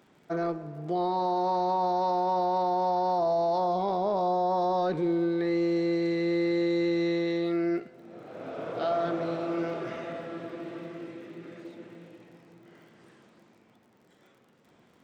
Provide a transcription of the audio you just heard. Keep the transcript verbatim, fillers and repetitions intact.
الضالين آمين.